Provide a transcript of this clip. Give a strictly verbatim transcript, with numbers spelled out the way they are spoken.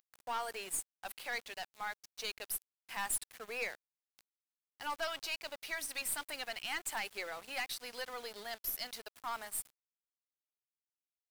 qualities of character that marked Jacob's past career. And although Jacob appears to be something of an anti-hero, he actually literally limps into the promised